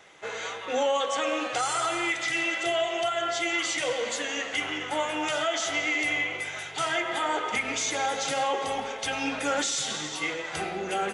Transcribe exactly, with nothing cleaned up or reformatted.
我曾大雨之中挽起袖子迎风而行，害怕停下脚步，整个世界忽然